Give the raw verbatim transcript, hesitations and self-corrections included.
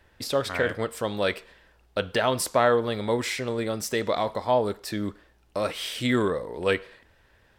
Stark's All character right. went from like a down spiraling, emotionally unstable alcoholic to a hero. Like